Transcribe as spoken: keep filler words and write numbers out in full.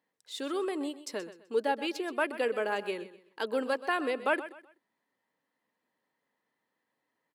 शुरूमे नीक छल, मुदा बीचमे बड्ड गड़बड़ा गेल आ गुणवत्तामे बड्ड